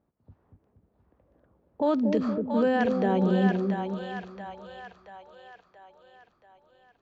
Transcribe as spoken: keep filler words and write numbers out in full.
Отдых в Иордании.